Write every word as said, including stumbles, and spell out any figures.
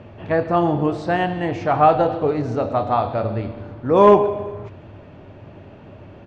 कहता हूँ हुसैन ने शहादत को इज्जत अता कर दी। लोग